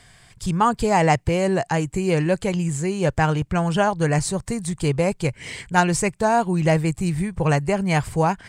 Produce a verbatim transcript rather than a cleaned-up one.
qui manquait à l'appel a été localisé par les plongeurs de la Sûreté du Québec dans le secteur où il avait été vu pour la dernière fois